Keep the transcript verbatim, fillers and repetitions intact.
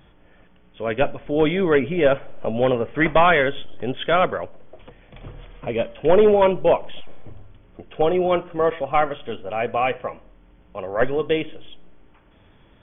So I got before you right here, I'm one of the three buyers in Scarborough. I got twenty-one books from twenty-one commercial harvesters that I buy from on a regular basis.